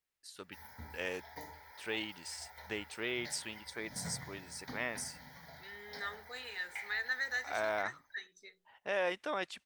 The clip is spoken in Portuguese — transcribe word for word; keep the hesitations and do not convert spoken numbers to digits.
sobre é, trades, day trades, swing trades, essas coisas, você conhece? Hum, Não conheço, mas na verdade achei É, interessante. é, então é tipo